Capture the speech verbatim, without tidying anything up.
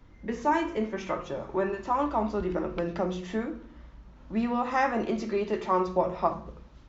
Besides infrastructure, when the town council development comes true, we will have an integrated transport hub